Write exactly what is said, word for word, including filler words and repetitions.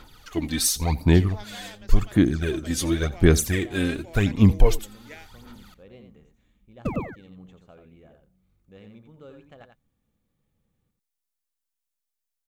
como disse Montenegro, porque, diz o líder do P S D, tem imposto.